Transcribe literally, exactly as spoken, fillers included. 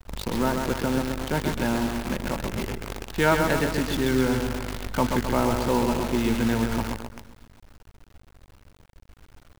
So right click on it, drag it down, make copy here. If you haven't edited your uh, config file at all, that will be your vanilla copy.